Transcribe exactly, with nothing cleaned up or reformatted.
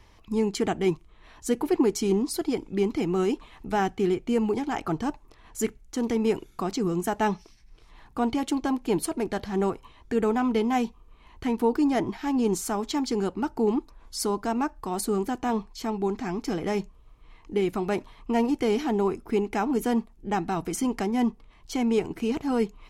nhưng chưa đạt đỉnh. Dịch covid mười chín xuất hiện biến thể mới và tỷ lệ tiêm mũi nhắc lại còn thấp. Dịch chân tay miệng có chiều hướng gia tăng. Còn theo Trung tâm Kiểm soát Bệnh tật Hà Nội, từ đầu năm đến nay, thành phố ghi nhận hai nghìn sáu trăm trường hợp mắc cúm, số ca mắc có xu hướng gia tăng trong bốn tháng trở lại đây. Để phòng bệnh, ngành y tế Hà Nội khuyến cáo người dân đảm bảo vệ sinh cá nhân, che miệng khi hắt hơi,